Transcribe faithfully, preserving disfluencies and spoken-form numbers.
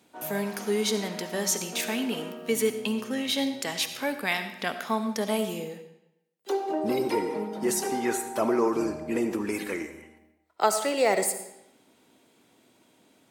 For inclusion and diversity training, visit inclusion dash program dot com dot a u. நீங்கள் S B S தமிழோடு இணைந்துள்ளீர்கள். ஆஸ்திரேலிய அரசு